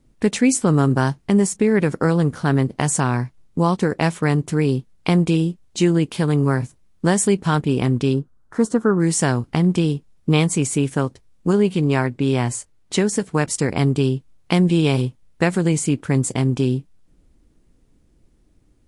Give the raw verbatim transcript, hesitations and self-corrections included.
Patrice Lumumba, and the spirit of Erland Clement S R, Walter F. Wren the third, M D, Julie Killingworth, Leslie Pompey M D, Christopher Russo, M D, Nancy Seafilt, Willie Gignard B S, Joseph Webster M D, M B A, Beverly C. Prince M D,